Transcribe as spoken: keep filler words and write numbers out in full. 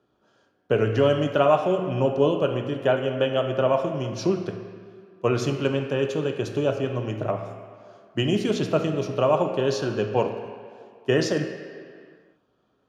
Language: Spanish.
Pero yo en mi trabajo no puedo permitir que alguien venga a mi trabajo y me insulte por el simplemente hecho de que estoy haciendo mi trabajo. Vinicius está haciendo su trabajo, que es el deporte, que es el